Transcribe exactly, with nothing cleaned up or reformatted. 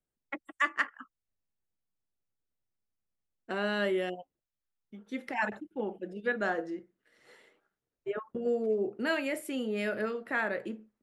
Ai, ai. Que cara, que fofa, de verdade. Eu não, e assim, eu eu, cara, e